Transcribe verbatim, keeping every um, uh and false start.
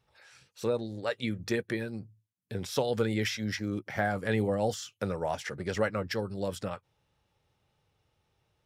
So that'll let you dip in and solve any issues you have anywhere else in the roster. Because right now, Jordan Love's not